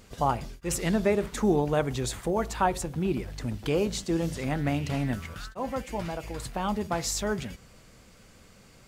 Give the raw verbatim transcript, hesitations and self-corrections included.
Apply. This innovative tool leverages four types of media to engage students and maintain interest. Go Virtual Medical was founded by surgeons